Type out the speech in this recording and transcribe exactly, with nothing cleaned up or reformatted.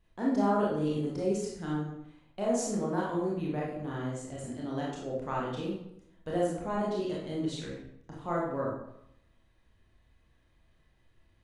Undoubtedly, in the days to come, Edison will not only be recognized as an intellectual prodigy, but as a prodigy of industry, of hard work.